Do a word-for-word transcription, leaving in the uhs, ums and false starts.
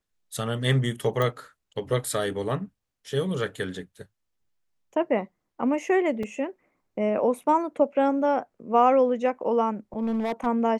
Sanırım en büyük toprak toprak sahibi olan şey olacak gelecekte. Tabii. Ama şöyle düşün. e, Osmanlı toprağında var olacak olan onun vatandaş